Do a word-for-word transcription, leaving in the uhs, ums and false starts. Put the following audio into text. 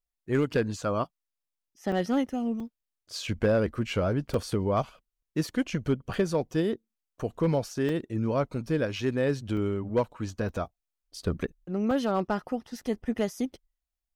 Hello Camille, ça va? Ça va bien et toi, Romain? Super, écoute, je suis ravi de te recevoir. Est-ce que tu peux te présenter pour commencer et nous raconter la genèse de Work with Data, s'il te plaît? Donc moi, j'ai un parcours tout ce qui est plus classique.